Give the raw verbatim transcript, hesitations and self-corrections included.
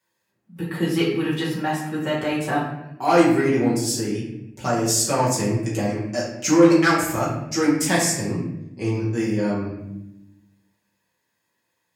because it would have just messed with their data. I really want to see players starting the game at, during alpha, during testing in the um,